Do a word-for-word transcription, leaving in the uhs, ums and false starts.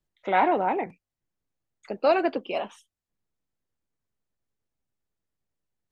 Claro, dale. Con todo lo que tú quieras.